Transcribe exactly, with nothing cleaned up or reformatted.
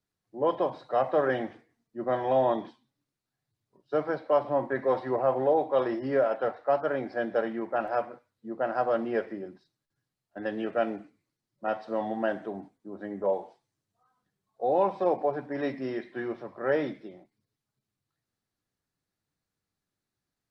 lot of scattering you can launch surface plasma, because you have locally here at the scattering center, you can have you can have a near fields, and then you can match the momentum using those. Also, possibility is to use a grating.